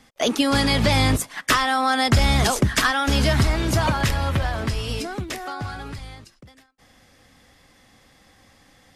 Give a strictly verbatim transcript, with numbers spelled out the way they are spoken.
Thank you in advance. I don't wanna dance. Nope. I don't need your hands all over me. No, no. If I want a man, then